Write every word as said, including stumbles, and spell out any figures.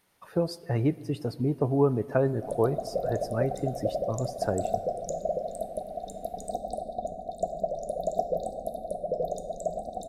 Nach Fürst erhebt sich das meterhohe metallene Kreuz als weithin sichtbares Zeichen.